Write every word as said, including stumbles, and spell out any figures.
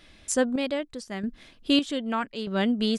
submitted to S I M, he should not even be